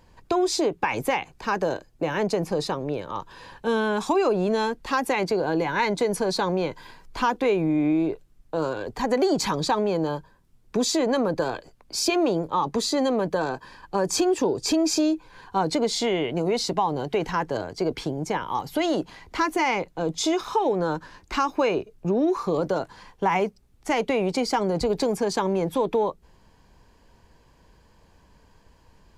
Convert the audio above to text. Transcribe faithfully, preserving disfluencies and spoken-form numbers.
都是摆在他的两岸政策上面啊。呃，侯友宜呢，他在这个两岸政策上面，他对于呃他的立场上面呢，不是那么的鲜明啊，不是那么的呃清楚清晰啊，这个是《纽约时报》呢对他的这个评价啊，所以他在呃之后呢，他会如何的来在对于这项的这个政策上面做多。